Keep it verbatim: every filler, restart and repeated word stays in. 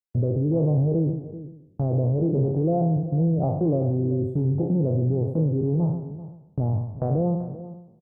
Baik juga Bang Heri. Nah, Bang Heri kebetulan nih aku lagi suntuk nih, lagi bosen di rumah. Nah, kadang